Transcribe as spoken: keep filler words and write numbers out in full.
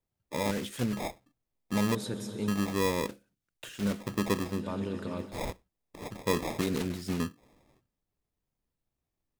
Aber ich finde, man muss jetzt irgendwie so China-Produkt oder diesen Bundle gerade vollziehen in diesem